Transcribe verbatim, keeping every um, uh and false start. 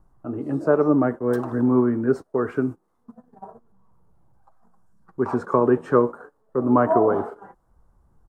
on the inside of the microwave, removing this portion, which is called a choke, from the microwave.